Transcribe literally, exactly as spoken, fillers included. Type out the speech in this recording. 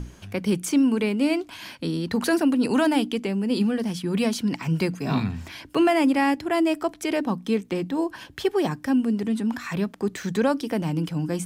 그러니까 데친물에는 이 독성 성분이 우러나 있기 때문에 이물로 다시 요리하시면 안 되고요. 음. 뿐만 아니라 토란의 껍질을 벗길 때도 피부 약한 분들은 좀 가렵고 두드러기가 나는 경우가 있습니다.